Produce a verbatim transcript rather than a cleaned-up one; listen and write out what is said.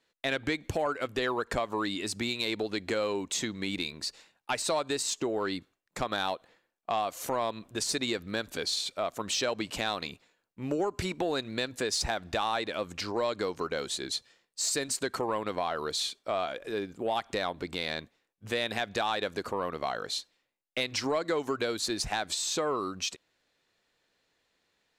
And a big part of their recovery is being able to go to meetings. I saw this story come out uh, from the city of Memphis, uh, from Shelby County. More people in Memphis have died of drug overdoses since the coronavirus uh, lockdown began than have died of the coronavirus. And drug overdoses have surged.